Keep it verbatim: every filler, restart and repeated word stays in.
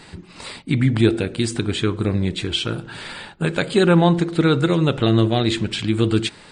i biblioteki, z tego się ogromnie cieszę. No i takie remonty, które drobne planowaliśmy, czyli wodociągi,